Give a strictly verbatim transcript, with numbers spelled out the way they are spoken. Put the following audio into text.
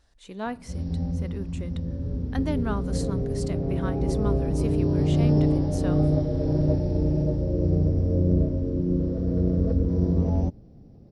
"She likes it," said Uhtred, and then rather slunk a step behind his mother as if he were ashamed of himself.